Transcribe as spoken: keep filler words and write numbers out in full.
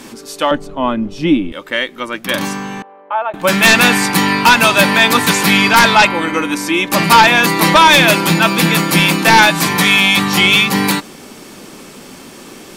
starts on G, okay? It goes like this. I like bananas, I know that mangoes are sweet. I like, we're gonna go to the C, papayas, papayas, but nothing can beat that sweet G.